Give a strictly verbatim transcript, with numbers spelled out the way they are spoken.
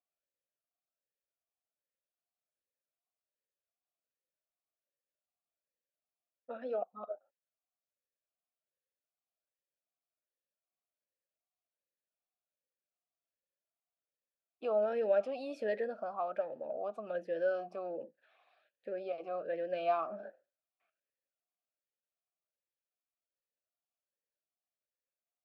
啊，有啊。有啊有啊，就医学真的很好找吗？我怎么觉得就就也就也就那样。